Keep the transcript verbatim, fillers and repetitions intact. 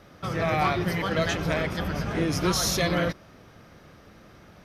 Uh, premium production pack is this center.